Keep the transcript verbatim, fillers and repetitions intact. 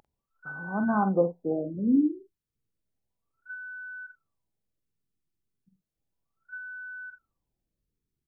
そうなんですよね。